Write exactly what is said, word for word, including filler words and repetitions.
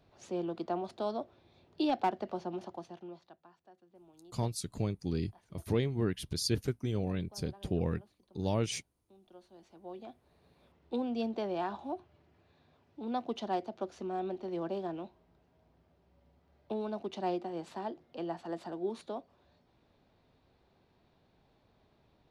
se lo quitamos todo y aparte pues vamos a cocer nuestra pasta de moñito. Consequently, a framework specifically oriented toward large un trozo de cebolla, un diente de ajo, una cucharadita aproximadamente de orégano, una cucharadita de sal, la sal es al gusto,